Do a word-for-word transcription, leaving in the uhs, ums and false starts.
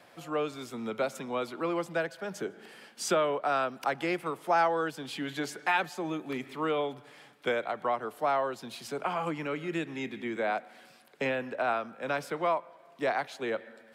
roses, and the best thing was it really wasn't that expensive. So um, I gave her flowers, and she was just absolutely thrilled that I brought her flowers, and she said, oh, you know, you didn't need to do that. And, um, and I said, well, yeah, actually, uh,